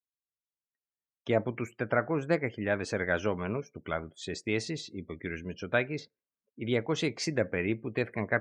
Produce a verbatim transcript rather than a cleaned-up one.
Και από τους τετρακόσιες δέκα χιλιάδες εργαζόμενους του κλάδου της εστίασης, είπε ο κ. Μητσοτάκης, οι διακόσιοι εξήντα περίπου τέθηκαν